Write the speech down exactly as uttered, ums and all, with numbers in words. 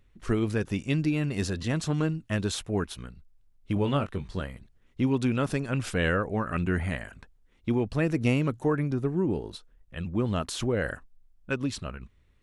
Prove that the Indian is a gentleman and a sportsman. He will not complain. He will do nothing unfair or underhand. He will play the game according to the rules and will not swear, at least not in